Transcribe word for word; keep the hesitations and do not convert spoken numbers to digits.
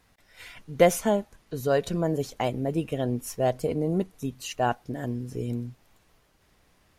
Deshalb sollte man sich einmal die Grenzwerte in den Mitgliedstaaten ansehen.